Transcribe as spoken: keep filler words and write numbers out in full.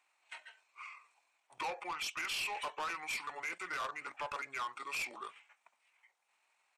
Dopo e spesso appaiono sulle monete le armi del Papa regnante da sole.